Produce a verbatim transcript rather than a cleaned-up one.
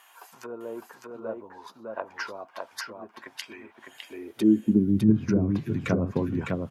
The lake, the levels have dropped, have dropped significantly due to the recent drought in California.